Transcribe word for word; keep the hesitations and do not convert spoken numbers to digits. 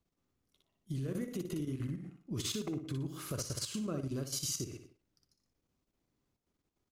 Il avait été élu au second tour face à Soumaïla Cissé.